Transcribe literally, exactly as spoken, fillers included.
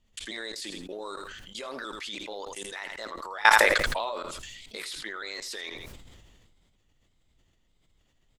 experiencing more younger people in that demographic of experiencing